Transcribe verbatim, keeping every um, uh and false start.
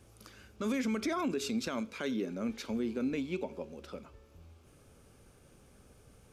那为什么这样的形象她也能成为一个内衣广告模特呢？